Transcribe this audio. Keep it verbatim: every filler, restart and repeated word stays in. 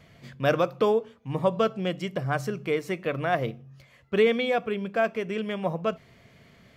मेरे भक्तों, मोहब्बत में जीत हासिल कैसे करना है। प्रेमी या प्रेमिका के दिल में मोहब्बत